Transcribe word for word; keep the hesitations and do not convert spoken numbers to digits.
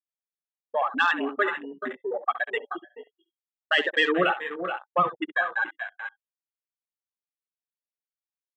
ก่อนหน้านี้ก็ยังเป็นตัวปกติใครจะไปรู้ล่ะไม่รู้ล่ะว่าคิดแบบนั้นแบบนั้น